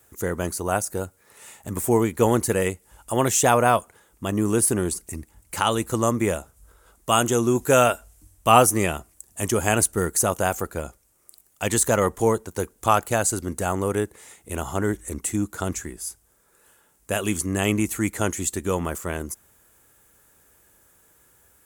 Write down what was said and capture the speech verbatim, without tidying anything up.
Fairbanks, Alaska. And before we get going today, I want to shout out my new listeners in Cali, Colombia, Banja Luka, Bosnia, and Johannesburg, South Africa. I just got a report that the podcast has been downloaded in one hundred two countries. That leaves ninety-three countries to go, my friends.